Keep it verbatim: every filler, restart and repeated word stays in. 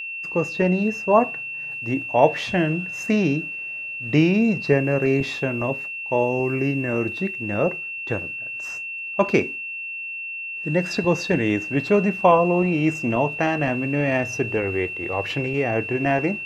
Question is what? The option C, degeneration of cholinergic nerve terminals. Okay. The next question is, which of the following is not an amino acid derivative? Option A, adrenaline.